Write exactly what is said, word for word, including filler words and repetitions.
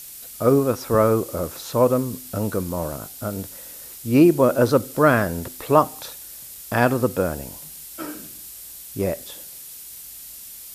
overthrow of Sodom and Gomorrah, and ye were as a brand plucked out of the burning. Yet